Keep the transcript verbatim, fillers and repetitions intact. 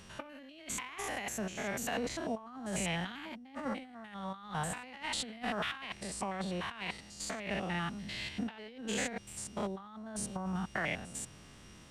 Some shirts that so long again. I had never been around llamas. I actually never hiked as far as we hiked straight up mountain. But it was sure the llamas were my friends.